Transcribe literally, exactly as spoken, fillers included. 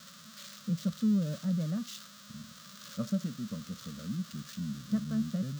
Et surtout euh, Adèle. Alors ça c'était en quatre-vingt-huit, le film de quatre-vingt-sept.